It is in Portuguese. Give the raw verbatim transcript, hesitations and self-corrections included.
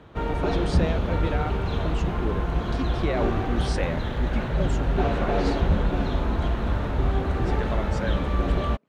Vou fazer o C E A para virar consultora. O que, que é o, o C E A? O que o consultor faz? Você quer falar do C E A?